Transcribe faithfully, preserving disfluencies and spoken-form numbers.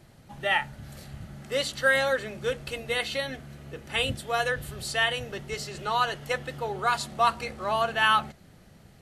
that. This trailer's in good condition. The paint's weathered from setting, but this is not a typical rust bucket rotted out